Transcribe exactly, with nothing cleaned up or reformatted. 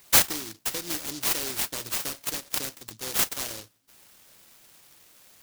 two. Totally unfazed by the abrupt death of the girl's child.